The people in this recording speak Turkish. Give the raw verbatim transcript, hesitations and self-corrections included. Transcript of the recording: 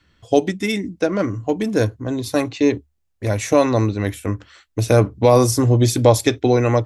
Hobi değil demem. Hobi de hani sanki, yani şu anlamda demek istiyorum. Mesela bazısının hobisi basketbol oynamak